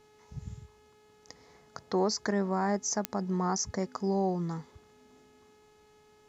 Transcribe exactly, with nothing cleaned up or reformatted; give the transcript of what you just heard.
кто скрывается под маской клоуна